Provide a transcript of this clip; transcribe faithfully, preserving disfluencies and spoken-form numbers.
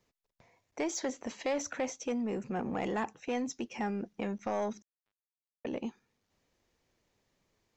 This was the first Christian movement where Latvians became involved.